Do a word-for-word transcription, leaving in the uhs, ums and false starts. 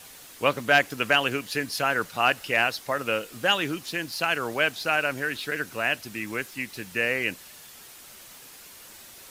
Welcome back to the Valley Hoops Insider Podcast, part of the Valley Hoops Insider website. I'm Harry Schrader, glad to be with you today. And